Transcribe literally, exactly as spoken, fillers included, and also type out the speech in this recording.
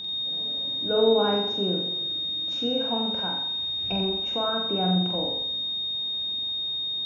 Loh Wai Kiew, Chee Hong Tat and Chua Thian Poh